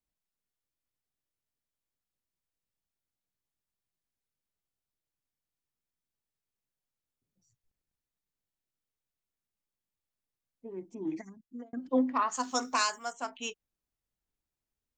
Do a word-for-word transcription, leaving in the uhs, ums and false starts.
Sim, sim, já fizemos um caça-fantasma, só que